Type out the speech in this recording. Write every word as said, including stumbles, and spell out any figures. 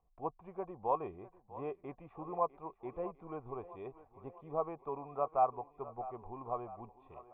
পত্রিকাটি বলে যে এটি শুধুমাত্র এটাই তুলে ধরেছে যে কিভাবে তরুণরা তার বক্তব্যকে ভুলভাবে বুঝছে।